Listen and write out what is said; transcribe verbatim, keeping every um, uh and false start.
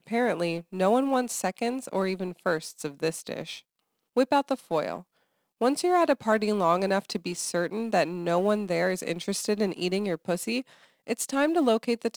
Apparently, no one wants seconds or even firsts of this dish. Whip out the foil. Once you're at a party long enough to be certain that no one there is interested in eating your pussy, it's time to locate the